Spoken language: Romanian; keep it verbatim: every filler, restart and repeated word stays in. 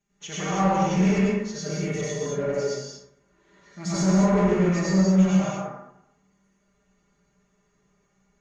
Ceva obișnuit să fie descoperit. Însă să nu o Dumnezeu nici așa.